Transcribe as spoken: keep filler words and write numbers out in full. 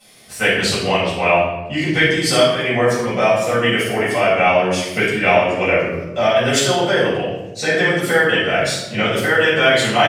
thickness of one as well. You can pick these up anywhere from about thirty to forty-five dollars, fifty dollars, whatever. Uh, and they're still available. Same thing with the Faraday bags. You know, the Faraday bags are nice.